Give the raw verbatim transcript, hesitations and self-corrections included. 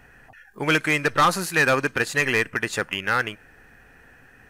உங்களுக்கு இந்த ப்ராசஸில் ஏதாவது பிரச்சனைகள் ஏற்பட்டுச்சு அப்படின்னா நீ